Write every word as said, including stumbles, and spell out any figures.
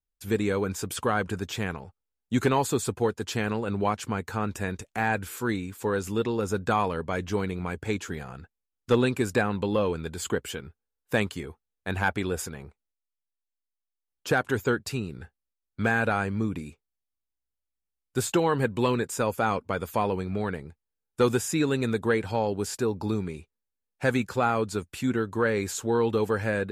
video and subscribe to the channel. You can also support the channel and watch my content ad-free for as little as a dollar by joining my Patreon. The link is down below in the description. Thank you, and happy listening. Chapter thirteen. Mad-Eye Moody. The storm had blown itself out by the following morning, though the ceiling in the great hall was still gloomy. Heavy clouds of pewter gray swirled overhead